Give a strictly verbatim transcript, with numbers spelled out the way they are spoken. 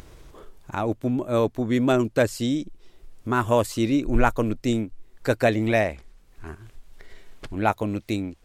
Upu upu bima untasi mahosiri un lakon nuting kekaling le. Un lakon nuting